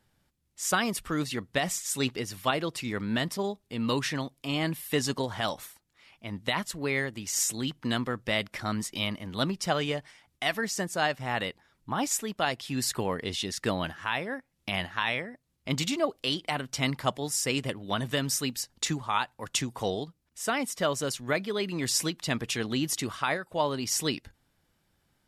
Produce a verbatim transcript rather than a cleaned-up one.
Science proves your best sleep is vital to your mental, emotional, and physical health. And that's where the Sleep Number bed comes in. And let me tell you, ever since I've had it, my sleep I Q score is just going higher and higher. And did you know eight out of ten couples say that one of them sleeps too hot or too cold? Science tells us regulating your sleep temperature leads to higher quality sleep.